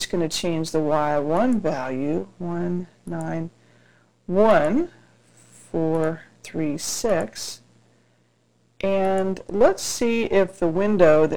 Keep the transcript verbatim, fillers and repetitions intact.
It's going to change the y one value, one nine one four three six, and let's see if the window